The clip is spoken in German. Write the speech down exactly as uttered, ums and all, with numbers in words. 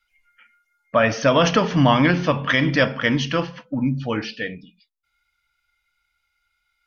Bei Sauerstoffmangel verbrennt der Brennstoff unvollständig.